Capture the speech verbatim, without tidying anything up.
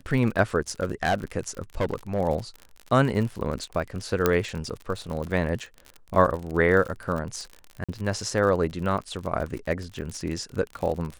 supreme efforts of the advocates of public morals, uninfluenced by considerations of personal advantage, are of rare occurrence, and necessarily do not survive the exigencies that call them